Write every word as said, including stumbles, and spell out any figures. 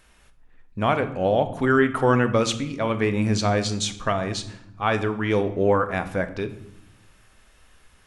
"Not at all?" queried Coroner Busby, elevating his eyes in surprise, either real or affected.